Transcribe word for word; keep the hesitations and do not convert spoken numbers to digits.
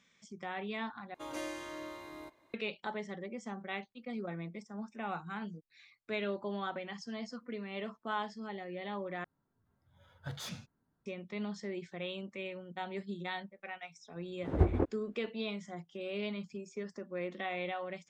universitaria, a la porque a pesar de que sean prácticas, igualmente estamos trabajando, pero como apenas son esos primeros pasos a la vida laboral, Achí. siente, no sé, diferente, un cambio gigante para nuestra vida. ¿Tú qué piensas? ¿Qué beneficios te puede traer ahora esta